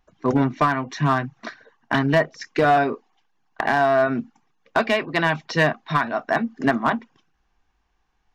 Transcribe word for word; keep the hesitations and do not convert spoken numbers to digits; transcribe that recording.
for one final time. And let's go. Um, okay, we're going to have to pile up then. Never mind.